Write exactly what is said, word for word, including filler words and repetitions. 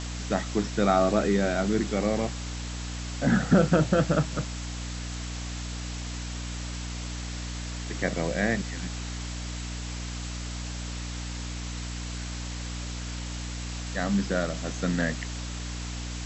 ساح كوستر على رأي أمير كرارة. ده كان روقان كمان. يا عم سهلة، هستناك.